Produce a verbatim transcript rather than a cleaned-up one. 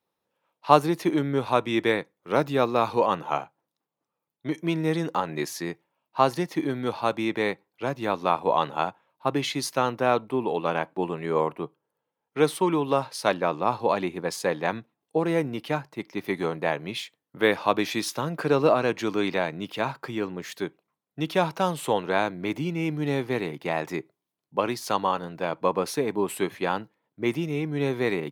Hazreti Ümmü Habibe radıyallahu anha, müminlerin annesi Hazreti Ümmü Habibe radıyallahu anha, Habeşistan'da dul olarak bulunuyordu. Resulullah sallallahu aleyhi ve sellem oraya nikah teklifi göndermiş ve Habeşistan kralı aracılığıyla nikah kıyılmıştı. Nikahtan sonra Medine-i Münevvere'ye geldi. Barış zamanında babası Ebu Süfyan, Medine-i Münevvere'ye